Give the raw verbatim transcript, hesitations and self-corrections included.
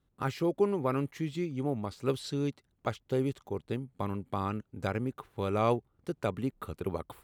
اشوکُن وَنُن چھُ زِ یِمو مسلو سۭتۍ پچھتٲوِتھ کوٚر تٔمۍ پنُن پان دھرمٕک پھیلاؤ تہٕ تبلیغ خٲطرٕ وقف۔